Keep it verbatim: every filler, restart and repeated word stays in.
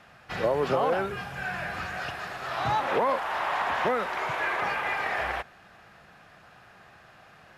Vamos a Ahora. ver. Wow. Bueno.